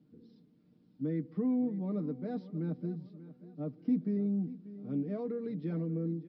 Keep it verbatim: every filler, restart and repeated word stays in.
may prove one of the best methods of keeping an elderly gentleman